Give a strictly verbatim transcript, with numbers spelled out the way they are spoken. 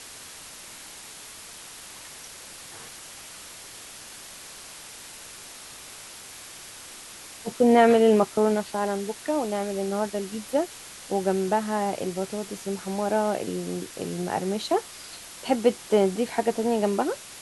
ممكن نعمل المكرونة فعلا بكرة، ونعمل النهاردة البيتزا وجنبها البطاطس المحمرة ال- المقرمشة. تحب تضيف حاجة تانية جنبها؟